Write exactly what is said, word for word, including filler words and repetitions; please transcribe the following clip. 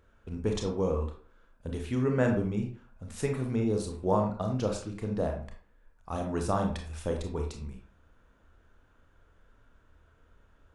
and bitter world, and if you remember me and think of me as of one unjustly condemned, I am resigned to the fate awaiting me.